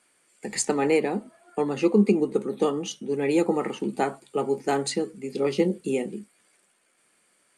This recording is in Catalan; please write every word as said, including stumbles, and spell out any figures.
D'aquesta manera, el major contingut de protons donaria com a resultat l'abundància d'hidrogen i heli.